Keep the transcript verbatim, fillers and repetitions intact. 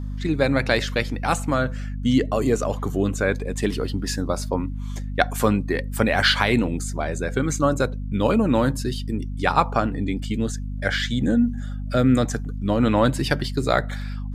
Spiel werden wir gleich sprechen. Erstmal, wie ihr es auch gewohnt seid, erzähle ich euch ein bisschen was vom, ja, von der, von der Erscheinungsweise. Der Film ist neunzehnhundertneunundneunzig in Japan in den Kinos erschienen. Ähm, neunzehnhundertneunundneunzig habe ich gesagt.